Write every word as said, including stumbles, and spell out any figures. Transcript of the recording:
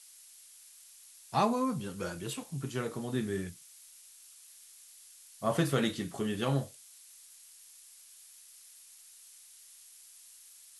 Ah ouais, ouais, bien, bah, bien sûr qu'on peut déjà la commander, mais en fait, il fallait qu'il y ait le premier virement.